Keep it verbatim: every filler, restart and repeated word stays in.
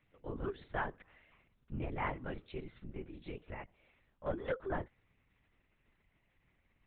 olursak neler var içerisinde diyecekler. Onlara kulak